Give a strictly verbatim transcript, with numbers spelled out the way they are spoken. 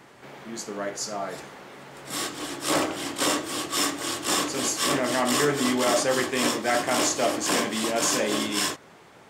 use the right side. Since, you know, I'm here in the U S, everything, that kind of stuff is going to be S A E.